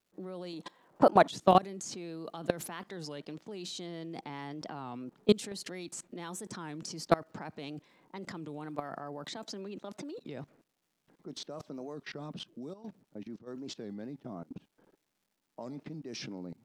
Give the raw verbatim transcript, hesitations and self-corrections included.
really put much thought into other factors like inflation and um, interest rates, now's the time to start prepping and come to one of our, our workshops, and we'd love to meet you. Good stuff in the workshops will, as you've heard me say many times, unconditionally